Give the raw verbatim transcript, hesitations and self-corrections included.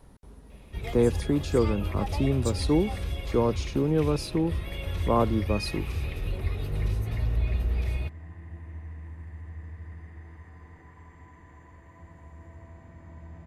They have three children: Hatim Wassouf, George Junior Wassouf, Wadi Wassouf.